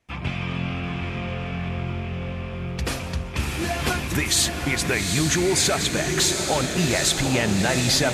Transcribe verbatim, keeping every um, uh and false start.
This is The Usual Suspects on E S P N ninety-seven.